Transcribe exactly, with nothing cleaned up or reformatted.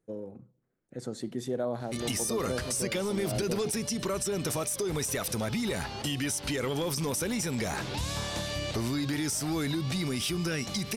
Eso sí quisiera bajarlo. И сорок с экономив до двадцати процентов от стоимости автомобиля и без первого взноса лизинга. Выбери свой любимый Hyundai и